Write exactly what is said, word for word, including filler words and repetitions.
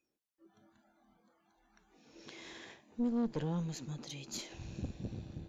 Мелодрамы смотреть.